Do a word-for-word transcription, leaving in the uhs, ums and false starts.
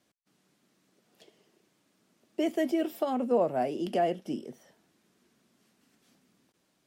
Beth ydi'r ffordd orau i Gaerdydd?